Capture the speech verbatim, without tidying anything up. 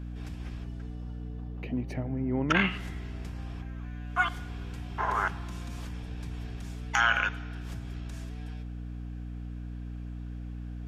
Can you tell me your name?